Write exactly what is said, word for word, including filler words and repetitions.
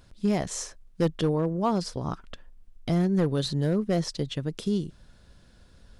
Yes, the door was locked, and there was no vestige of a key.